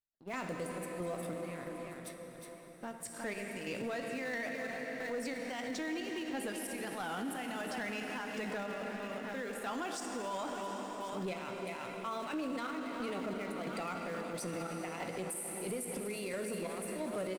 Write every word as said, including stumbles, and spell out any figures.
yeah, the business blew up from there. That's crazy. Was your was your debt journey because of student loans? I know attorneys have to go through so much school. Yeah, yeah. Um, I mean, not, you know, compared to like doctors or something like that. It's it is three years of law school, but it